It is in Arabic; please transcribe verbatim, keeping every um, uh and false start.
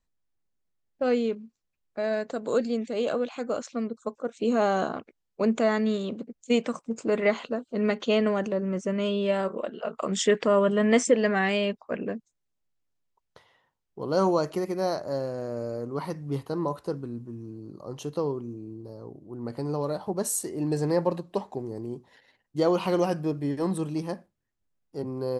طيب. آه طب قولي انت ايه اول حاجة اصلا بتفكر فيها وانت يعني بتبتدي تخطط للرحلة؟ المكان ولا الميزانية ولا الأنشطة ولا الناس اللي معاك ولا؟ والله هو كده كده آه، الواحد بيهتم اكتر بال- بالانشطه وال- والمكان اللي هو رايحه، بس الميزانيه برضو بتحكم يعني. دي اول حاجه الواحد بي- بينظر ليها،